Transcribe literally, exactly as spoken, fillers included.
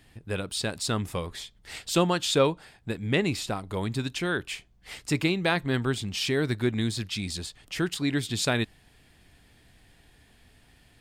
that upset some folks. So much so that many stopped going to the church. To gain back members and share the good news of Jesus, church leaders decided